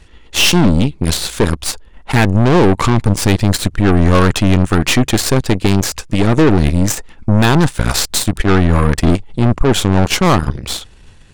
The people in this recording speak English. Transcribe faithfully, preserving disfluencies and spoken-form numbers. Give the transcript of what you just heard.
She, Miss Phipps, had no compensating superiority in virtue to set against the other lady's manifest superiority in personal charms.